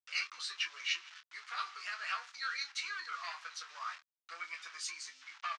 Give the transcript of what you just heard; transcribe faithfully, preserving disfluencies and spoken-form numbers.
ankle situation, you probably have a healthier interior offensive line. Going into the season, you probably